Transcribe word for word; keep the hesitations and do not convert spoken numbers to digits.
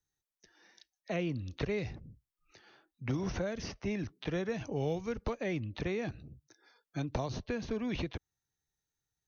Eintre. Du får stiltrere over på eintreet, men pass det så du ikke